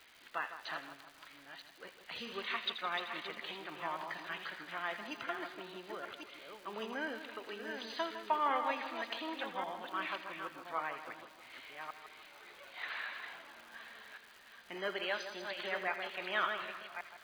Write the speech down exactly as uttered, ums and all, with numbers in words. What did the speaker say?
But um, he would have to drive me to the Kingdom Hall because I couldn't drive, and he promised me he would. And we moved, but we moved so far away from the Kingdom Hall that my husband wouldn't drive me. And nobody else seemed to care about picking me up.